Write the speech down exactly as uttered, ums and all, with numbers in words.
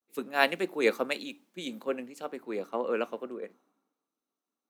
ฝึกงานนี่ไปคุยกับเขาไหมอีกผู้หญิงคนหนึ่งที่ชอบไปคุยกับเขาเออแล้วเขาก็ดูเอ็น